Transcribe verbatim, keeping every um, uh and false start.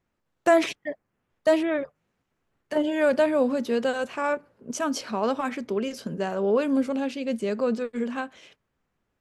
但是，但是，但是，但是，我会觉得它像桥的话是独立存在的。我为什么说它是一个结构？就是它